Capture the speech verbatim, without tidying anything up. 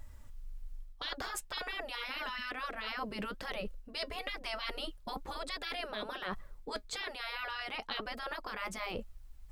ଅଧସ୍ତନ ନ୍ୟାୟାଳୟର ରାୟ ବିରୁଦ୍ଧରେ ବିଭିନ୍ନ ଦେୱାନୀ ଓ ଫୌଜଦାରୀ ମାମଲା ଉଚ୍ଚ ନ୍ୟାୟାଳୟରେ ଆବେଦନ କରାଯାଏ।